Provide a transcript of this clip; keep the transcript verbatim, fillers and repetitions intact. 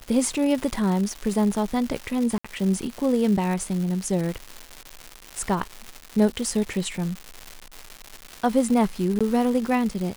The history of the Times presents authentic transactions equally embarrassing and absurd. Scott. Note to Sir Tristram. Of his nephew, who readily granted it.